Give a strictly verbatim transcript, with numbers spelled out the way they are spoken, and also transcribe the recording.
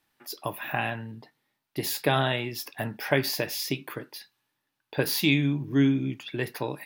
of hand, disguised and process secret, pursue rude little